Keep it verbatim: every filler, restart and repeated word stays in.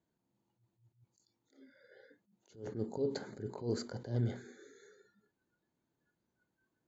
Черный кот, приколы с котами.